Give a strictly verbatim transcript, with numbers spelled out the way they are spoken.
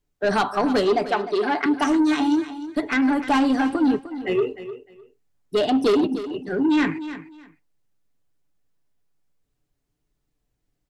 Rồi hợp khẩu vị là chồng chị hơi ăn cay nha em, thích ăn hơi cay, hơi có nhiều gia vị. Vậy em chỉ chị thử nha.